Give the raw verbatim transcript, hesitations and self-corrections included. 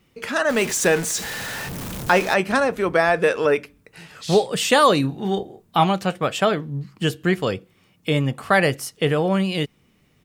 It kind of makes sense. I, I kind of feel bad that, like... Well, Shelley, well, I'm going to touch about Shelley just briefly. In the credits, it only is